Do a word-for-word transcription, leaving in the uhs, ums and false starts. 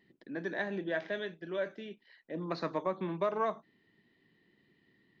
النادي الاهلي بيعتمد دلوقتي اما صفقات من بره